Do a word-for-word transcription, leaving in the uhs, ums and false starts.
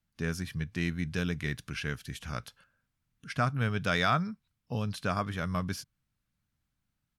der sich mit Devi Delegate beschäftigt hat. Starten wir mit Diane und da habe ich einmal ein bisschen